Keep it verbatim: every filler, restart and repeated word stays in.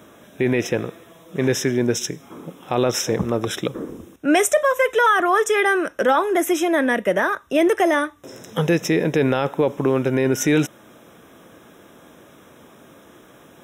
లినేషన్ industry industry all are same నా దృష్టిలో. Mister perfect లో ఆ రోల్ చేయడం రాంగ్ డెసిషన్ అన్నారు కదా, ఎందుకలా? అంటే అంటే నాకు అప్పుడు అంటే నేను సీరియల్స్